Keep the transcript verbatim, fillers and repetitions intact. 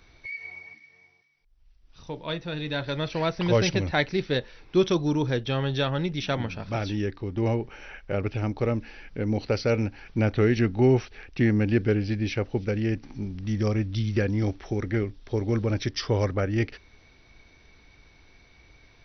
خب آقای طاهری در خدمت شما هستیم. مثل اینکه تکلیف دو تا گروه جام جهانی دیشب مشخص شد. بله، یک و دو. البته همکارم مختصر نتایج گفت. تیم ملی برزیل دیشب خب در یه دیدار دیدنی و پرگل پرگل با نتیجه چهار بر یک